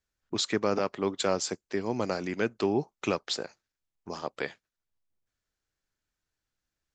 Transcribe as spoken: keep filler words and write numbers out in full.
उसके बाद आप लोग जा सकते हो, मनाली में दो क्लब्स हैं वहां पे।